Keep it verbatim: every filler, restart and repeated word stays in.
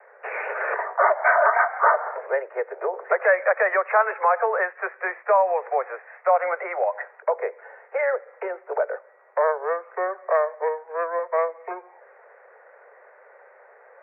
Randy kept the dogs. Okay, okay, your challenge, Michael, is to do Star Wars voices, starting with Ewok. Okay, here is the weather.